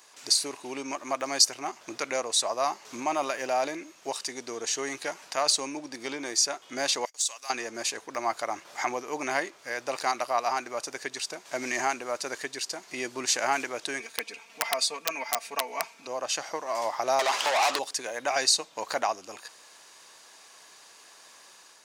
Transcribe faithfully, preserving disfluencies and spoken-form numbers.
dastuurka wali ma dhamaystirna muddo dheer oo socda mana la ilaalin waqtiga doorashooyinka taasoo mugdi gelinaysa meesha wax u socdaan iyo meesha ay ku dhamaan karaan waxaan wada ognahay dalkan dhaqaale ahaan dhibaatada ka jirta amni ahaan dhibaatada ka jirta iyo bulsho ahaan dhibaatooyinka ka jira waxa soo dhan waxa fura u ah doorasho xor ah oo xalaal ah oo cad waqtiga ay dhacayso oo ka dhacda dalka